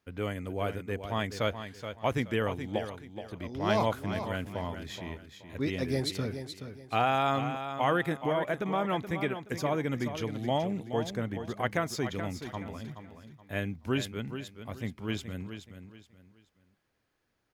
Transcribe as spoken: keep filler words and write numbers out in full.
are doing and the way that they're playing. So I think they're a lock to be playing off in the grand final this year. Against who? Um, I reckon, well, at the moment I'm thinking it's either going to be Geelong or it's going to be, I can't see Geelong tumbling. And Brisbane, I think Brisbane